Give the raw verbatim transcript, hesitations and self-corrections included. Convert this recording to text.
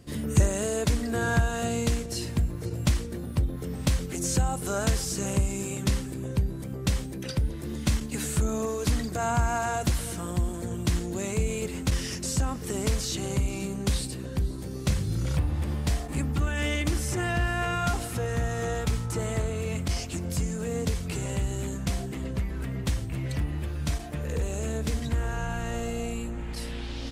Every night it's all the same. You're frozen by the phone. You wait, something's changed. You blame yourself every day. You do it again. Every night